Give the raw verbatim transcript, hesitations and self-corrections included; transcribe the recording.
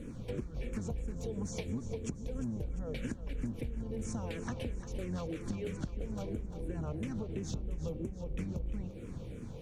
Cause I said to myself, look what you done to her. I can feel it inside, I can't explain how it feels. All I know is that I'll never be shut of the real deal.